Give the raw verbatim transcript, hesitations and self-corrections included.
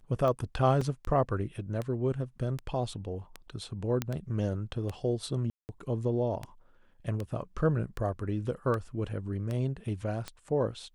Without the ties of property, it never would have been possible to subordinate men to the wholesome yoke of the law, and without permanent property, the earth would have remained a vast forest,